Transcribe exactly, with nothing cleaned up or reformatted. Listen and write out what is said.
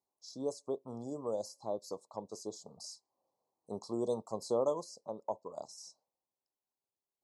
She has written numerous types of compositions, including concertos and operas.